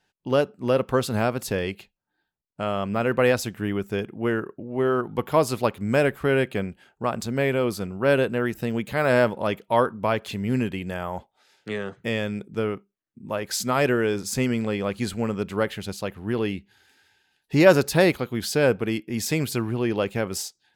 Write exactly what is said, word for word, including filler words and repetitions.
let let a person have a take. Um, not everybody has to agree with it. We're we're because of like Metacritic and Rotten Tomatoes and Reddit and everything. We kind of have like art by community now. Yeah, and the like Snyder is seemingly like he's one of the directors that's like really. He has a take, like we've said, but he, he seems to really like have a